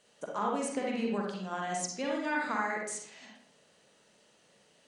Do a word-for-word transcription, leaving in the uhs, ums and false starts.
It's always going to be working on us, feeling our hearts,